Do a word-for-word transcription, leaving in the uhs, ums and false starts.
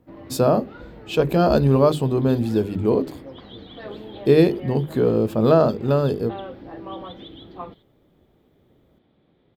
Ça, chacun annulera son domaine vis-à-vis de l'autre. Et donc, euh, enfin, l'un, l'un